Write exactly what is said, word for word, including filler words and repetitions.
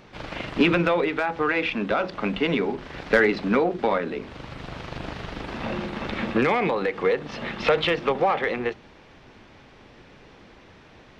Even though evaporation does continue, there is no boiling. Normal liquids, such as the water in this